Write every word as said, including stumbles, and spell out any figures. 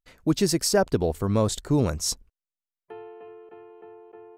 which is acceptable for most coolants.